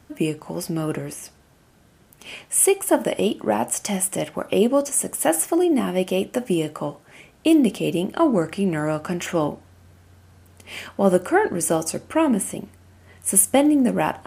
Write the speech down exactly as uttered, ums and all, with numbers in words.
vehicle's motors. Six of the eight rats tested were able to successfully navigate the vehicle, indicating a working neural control. While the current results are promising, suspending the rat